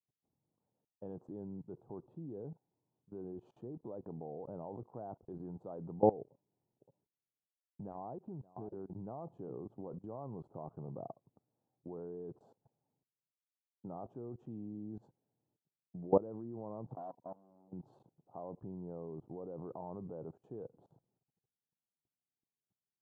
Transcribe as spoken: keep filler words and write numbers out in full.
and it's in the tortilla that is shaped like a bowl, and all the crap is inside the bowl. Now, I consider nachos what John was talking about, where it's nacho cheese, whatever you want on top, jalapenos, whatever, on a bed of chips.